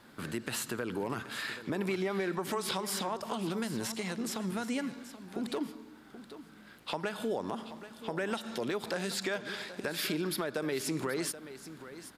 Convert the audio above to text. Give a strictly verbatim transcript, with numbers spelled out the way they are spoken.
De beste velgående. Men William Wilberforce, han sa at alle mennesker har den samme verdien. Punktum. Han ble hånet. Han ble latterliggjort. Jeg husker i den film som heter Amazing Grace.